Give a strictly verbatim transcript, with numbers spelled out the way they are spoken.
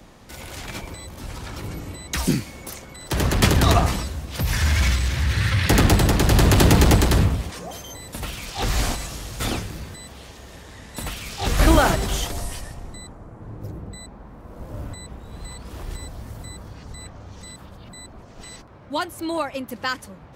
Once more into battle.